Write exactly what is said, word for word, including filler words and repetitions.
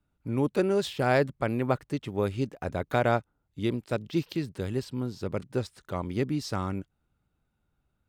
نوتن ٲس شاید پننہِ وقتٕچ وٲحد اداکارہ ییٚمۍ ژتجی کِس دٔہلِس منٛز زبردست کامیٲبی سان۔